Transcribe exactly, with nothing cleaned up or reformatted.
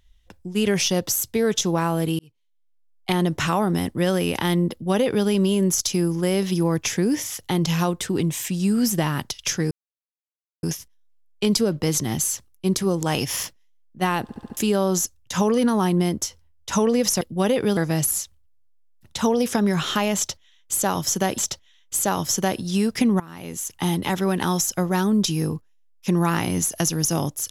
leadership, spirituality, and empowerment, really, and what it really means to live your truth and how to infuse that truth into a business, into a life that feels totally in alignment, totally of service, what it really service, totally from your highest self, so that self, so that you can rise and everyone else around you can rise as a result.